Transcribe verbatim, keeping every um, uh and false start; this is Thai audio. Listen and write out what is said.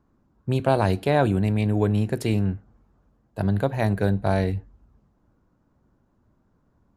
มีปลาไหลแก้วอยู่ในเมนูวันนี้ก็จริง แต่มันก็แพงเกินไป